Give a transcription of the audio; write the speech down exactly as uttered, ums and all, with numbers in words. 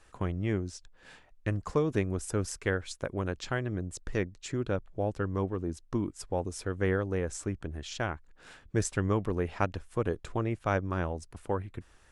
coin used, and clothing was so scarce that when a Chinaman's pig chewed up Walter Moberly's boots while the surveyor lay asleep in his shack, Mister Moberly had to foot it twenty-five miles before he could